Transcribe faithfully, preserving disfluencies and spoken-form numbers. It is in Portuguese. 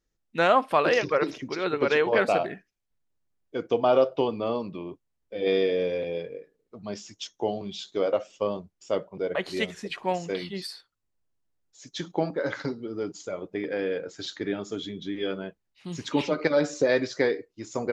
Não, fala aí agora, eu fiquei curioso, Vou agora te eu quero contar. saber. Eu tô maratonando é, umas sitcoms que eu era fã, sabe, quando eu era Mas que que é que criança, sitcom? Que que é adolescente. isso? Sitcom, cara, meu Deus do céu, tem, é, essas crianças hoje em dia, né? Sitcom são aquelas séries que, é- que são